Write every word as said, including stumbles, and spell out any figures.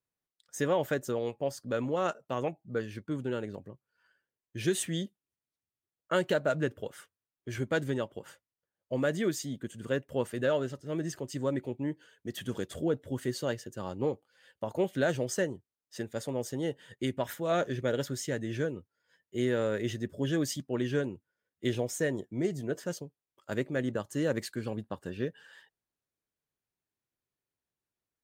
C'est vrai, en fait, on pense que bah, moi, par exemple, bah, je peux vous donner un exemple, hein. Je suis incapable d'être prof. Je veux pas devenir prof. On m'a dit aussi que tu devrais être prof. Et d'ailleurs, certains me disent quand ils voient mes contenus, mais tu devrais trop être professeur, et cetera. Non. Par contre, là, j'enseigne. C'est une façon d'enseigner. Et parfois, je m'adresse aussi à des jeunes. Et, euh, et j'ai des projets aussi pour les jeunes. Et j'enseigne, mais d'une autre façon. Avec ma liberté, avec ce que j'ai envie de partager.